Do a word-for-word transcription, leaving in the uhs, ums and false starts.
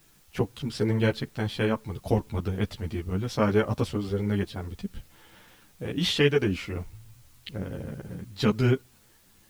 Çok kimsenin gerçekten şey yapmadı, korkmadığı, etmediği böyle. Sadece atasözlerinde geçen bir tip. E, iş şeyde değişiyor. E, cadı